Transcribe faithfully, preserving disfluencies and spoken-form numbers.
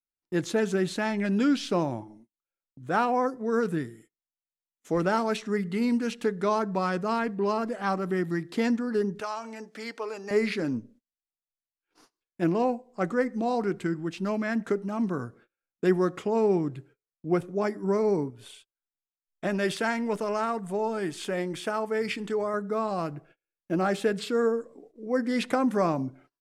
It says they sang a new song. Thou art worthy, for thou hast redeemed us to God by thy blood out of every kindred and tongue and people and nation. And lo, a great multitude which no man could number. They were clothed with white robes. And they sang with a loud voice, saying, Salvation to our God. And I said, Sir, where'd these come from?